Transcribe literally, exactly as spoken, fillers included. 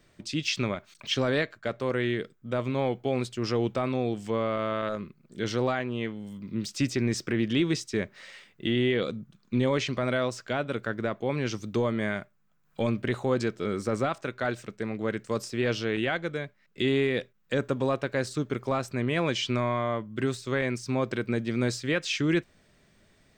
аутичного человека, который давно полностью уже утонул в желании мстительной справедливости. И мне очень понравился кадр, когда, помнишь, в доме он приходит за завтрак, Альфред ему говорит, вот свежие ягоды, и это была такая супер классная мелочь, но Брюс Уэйн смотрит на дневной свет, щурит,